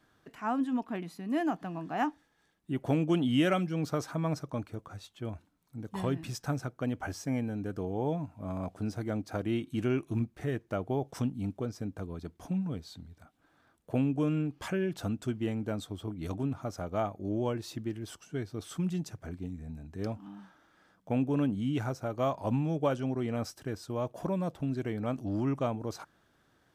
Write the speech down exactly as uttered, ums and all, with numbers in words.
다음 주목할 뉴스는 어떤 건가요? 이 공군 이해람 중사 사망 사건 기억하시죠? 근데 거의 네. 비슷한 사건이 발생했는데도 어, 군사경찰이 이를 은폐했다고 군인권센터가 어제 폭로했습니다. 공군 팔 전투비행단 소속 여군 하사가 오월 십일일 숙소에서 숨진 채 발견이 됐는데요. 아. 공군은 이 하사가 업무 과중으로 인한 스트레스와 코로나 통제로 인한 우울감으로 사...